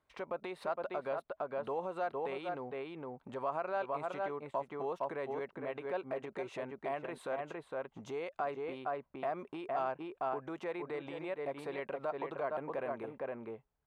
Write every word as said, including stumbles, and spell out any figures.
ਰਾਸ਼ਟਰਪਤੀ ਸੱਤ ਅਗਸਤ ਦੋ ਹਜ਼ਾਰ ਤੇਈ ਨੂੰ Jawahar Lal institute of post graduate medical education and research ਜੇ ਆਈ P M E R Puducherry ਦੇ ਲੀਨੀਅਰ ਐਕਸੇਲੇਟਰ ਦਾ ਉਦਘਾਟਨ ਕਰਨਗੇ